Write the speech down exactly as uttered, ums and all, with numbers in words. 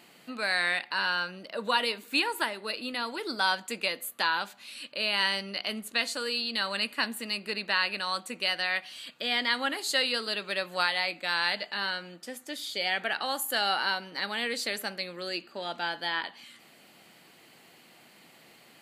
remember um, what it feels like. We, you know, we love to get stuff, and and especially, you know, when it comes in a goodie bag and all together. And I want to show you a little bit of what I got um, just to share, but also um, I wanted to share something really cool about that.